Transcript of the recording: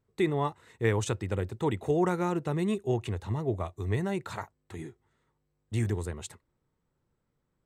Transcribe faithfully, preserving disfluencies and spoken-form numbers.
っていうのは、えー、おっしゃっていただいた通り甲羅があるために大きな卵が産めないからという理由でございました。